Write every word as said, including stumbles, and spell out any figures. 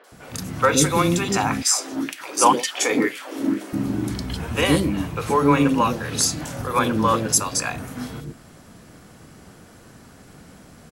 First we're going to attacks, exalt to trigger. Then, before going to blockers, we're going to blow up the spell guy.